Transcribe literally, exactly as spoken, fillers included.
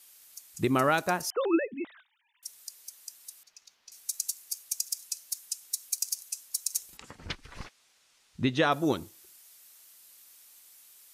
The maracas. The jawbone.